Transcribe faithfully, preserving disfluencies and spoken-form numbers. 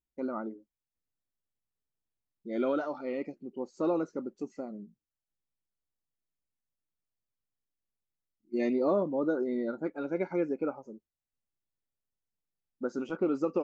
اتكلم عليها. يعني لو لقوا هي كانت متوصله وناس كانت بتشوف فعلا. يعني اه ما هو ده، يعني انا فاكر انا فاكر حاجه زي كده حصلت، بس مش فاكر بالظبط.